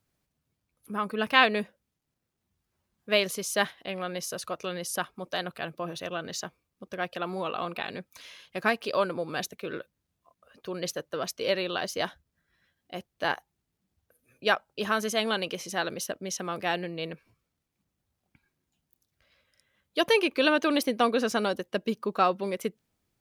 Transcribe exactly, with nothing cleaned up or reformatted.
mä oon kyllä käynyt Walesissa, Englannissa, Skotlannissa, mutta en ole käynyt Pohjois-Irlannissa, mutta kaikkialla muualla on käynyt. Ja kaikki on mun mielestä kyllä tunnistettavasti erilaisia. Että, ja ihan siis Englanninkin sisällä, missä, missä mä oon käynyt, niin jotenkin kyllä mä tunnistin ton, kun sä sanoit, että pikkukaupungit, sit